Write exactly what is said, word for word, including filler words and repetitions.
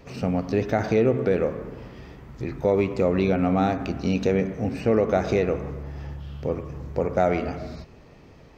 Somos tres cajeros, pero el COVID te obliga nomás que tiene que haber un solo cajero por, por cabina.